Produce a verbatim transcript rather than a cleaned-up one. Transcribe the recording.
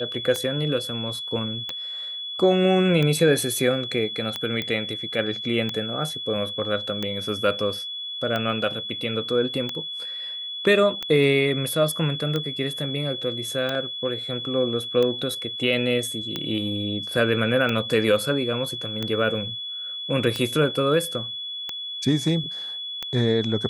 la aplicación y lo hacemos con, con un inicio de sesión que, que nos permite identificar el cliente, ¿no? Así podemos guardar también esos datos para no andar repitiendo todo el tiempo. Pero eh, me estabas comentando que quieres también actualizar, por ejemplo, los productos que tienes y, y, o sea, de manera no tediosa, digamos, y también llevar un, un registro de todo esto. Sí, sí. Eh, lo que